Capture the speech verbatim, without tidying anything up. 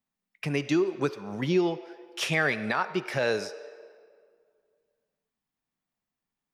Can they do it with real caring, not because